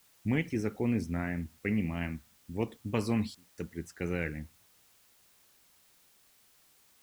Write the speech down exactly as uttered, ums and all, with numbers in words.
Мы эти законы знаем, понимаем, вот бозон Хиггса предсказали.